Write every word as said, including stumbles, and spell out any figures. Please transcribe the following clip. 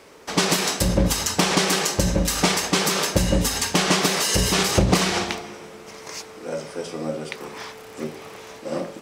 That's the first one I just put.